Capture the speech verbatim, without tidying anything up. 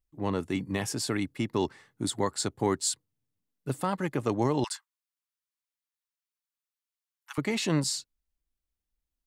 one of the necessary people whose work supports the fabric of the world. The vocations